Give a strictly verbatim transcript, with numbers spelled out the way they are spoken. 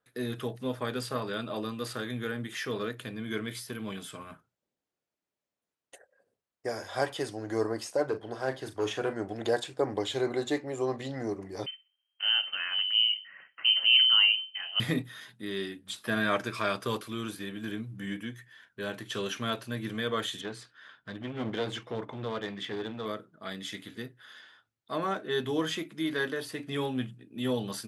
E, topluma fayda sağlayan, alanında saygın gören bir kişi olarak kendimi görmek isterim oyun sonu. Ya herkes bunu görmek ister de bunu herkes başaramıyor. Bunu gerçekten başarabilecek miyiz onu bilmiyorum ya. E, cidden artık hayata atılıyoruz diyebilirim. Büyüdük ve artık çalışma hayatına girmeye başlayacağız. Hani bilmiyorum, birazcık korkum da var, endişelerim de var aynı şekilde. Ama e, doğru şekilde ilerlersek niye olmuyor, niye olmasın